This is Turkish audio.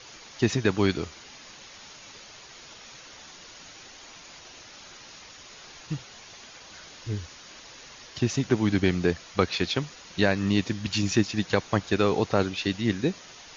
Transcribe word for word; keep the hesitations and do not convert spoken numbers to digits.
Kesinlikle buydu. Kesinlikle buydu benim de bakış açım. Yani niyetim bir cinsiyetçilik yapmak ya da o tarz bir şey değildi.